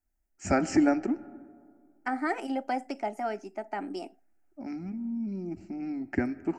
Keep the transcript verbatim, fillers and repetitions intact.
¿Sal, cilantro? Ajá, y le puedes picar cebollita también. Mmm, qué antojo.